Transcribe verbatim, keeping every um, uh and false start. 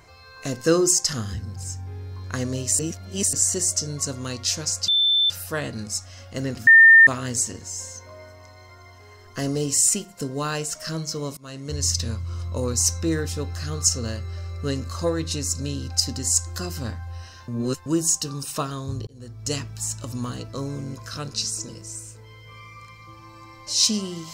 At those times, I may seek the assistance of my trusted friends and advisors. I may seek the wise counsel of my minister or a spiritual counselor who encourages me to discover wisdom found in the depths of my own consciousness. She